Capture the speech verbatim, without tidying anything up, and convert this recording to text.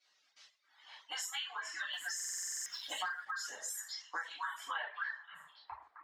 His name was Eutychus, the armed forces, where he once lived.